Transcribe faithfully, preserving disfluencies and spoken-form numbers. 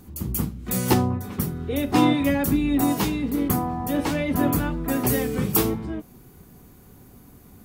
If you got beauty, beauty, just raise them up, cause every